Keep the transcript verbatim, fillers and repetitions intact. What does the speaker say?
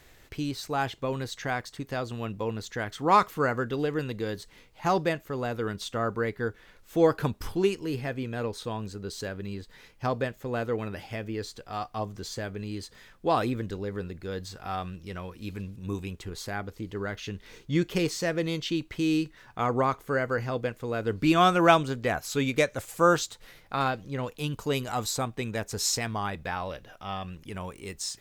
P slash bonus tracks, two thousand one bonus tracks, Rock Forever, Delivering the Goods, Hellbent for Leather, and Starbreaker. Four completely heavy metal songs of the seventies. Hellbent for Leather, one of the heaviest uh, of the seventies. Well, even Delivering the Goods, um, you know, even moving to a Sabbathy direction. U K seven inch E P, uh, Rock Forever, Hellbent for Leather, Beyond the Realms of Death. So you get the first, uh, you know, inkling of something that's a semi-ballad. Um, you know, it's